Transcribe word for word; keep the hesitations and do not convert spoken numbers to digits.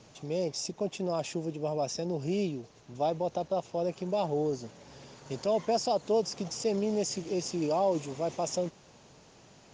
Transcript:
Se continuar a chuva de Barbacena, no rio vai botar para fora aqui em Barroso. Então eu peço a todos que disseminem esse, esse áudio, vai passando